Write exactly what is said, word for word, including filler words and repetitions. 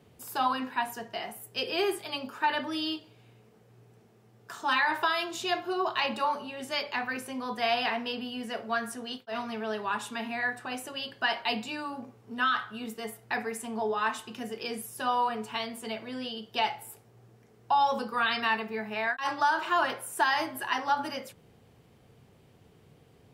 So impressed with this. It is an incredibly clarifying shampoo. I don't use it every single day. I maybe use it once a week. I only really wash my hair twice a week, but I do not use this every single wash because it is so intense and it really gets all the grime out of your hair. I love how it suds. I love that it's